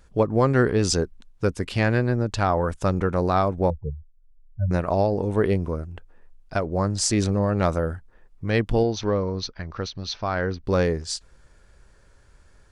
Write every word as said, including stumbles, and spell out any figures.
What wonder is it that the cannon in the tower thundered a loud welcome, and that all over England, at one season or another, maypoles rose and Christmas fires blazed.